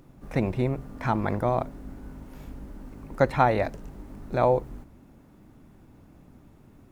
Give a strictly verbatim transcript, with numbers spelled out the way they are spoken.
สิ่งที่ทำมันก็ก็ใช่อ่ะแล้ว